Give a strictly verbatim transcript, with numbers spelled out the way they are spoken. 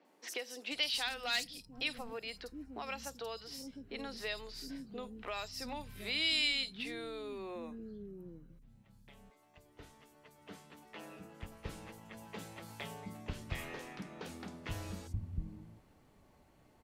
esqueçam de deixar o like e o favorito. Um abraço a todos e nos vemos no próximo vídeo.